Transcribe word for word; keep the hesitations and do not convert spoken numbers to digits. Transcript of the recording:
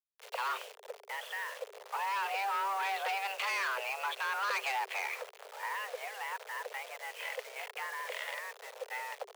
Tom? Yes, sir. Well, you always leaving town. You must not like it up here. Well, you left. I figured that since you got out there, that, uh,